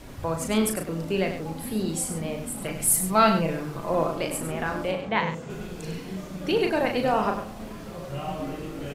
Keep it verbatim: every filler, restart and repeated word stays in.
På svenska punkt tille punkt fi snedstreck svangrum och läsa mer om det där. Tidigare idag har